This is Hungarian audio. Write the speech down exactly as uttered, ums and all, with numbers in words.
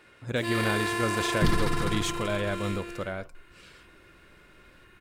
Regionális gazdasági doktori iskolájában doktorált.